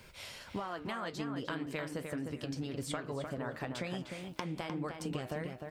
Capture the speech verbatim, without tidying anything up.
while acknowledging the unfair systems we continue to struggle with in our country, and then work together